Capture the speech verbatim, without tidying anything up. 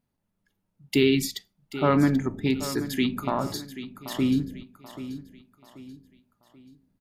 Dazed, Herman repeats the three cards. Three, three, three, three.